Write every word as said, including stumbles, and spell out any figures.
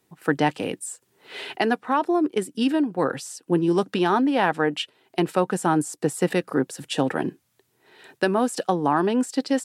for decades. And the problem is even worse when you look beyond the average and focus on specific groups of children. The most alarming statistic